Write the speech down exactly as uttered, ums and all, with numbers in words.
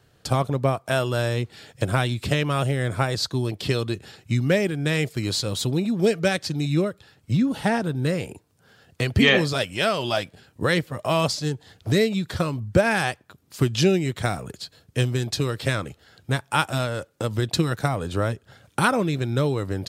talking about L A and how you came out here in high school and killed it. You made a name for yourself. So when you went back to New York, you had a name. And people yeah. was like, yo, like Rayford Austin. Then you come back for junior college in Ventura County. Now, I, uh, uh, Ventura College, right? I don't even know where Ventura